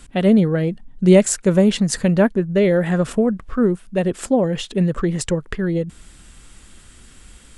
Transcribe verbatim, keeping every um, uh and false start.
At any rate, the excavations conducted there have afforded proof that it flourished in the prehistoric period.